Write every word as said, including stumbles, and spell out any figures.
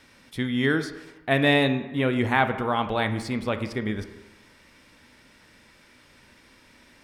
two years. And then, you know, you have a DaRon Bland who seems like he's going to be this